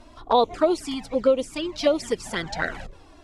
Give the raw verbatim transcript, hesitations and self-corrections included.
All proceeds will go to Saint Joseph Center.